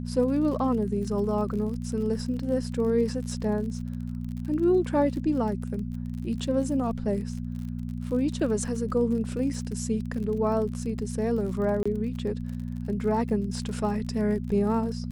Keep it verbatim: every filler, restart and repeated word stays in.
So we will honor these old Argonauts and listen to their story as it stands, and we will try to be like them, each of us in our place, for each of us has a golden fleece to seek and a wild sea to sail over ere we reach it, and dragons to fight ere it be ours.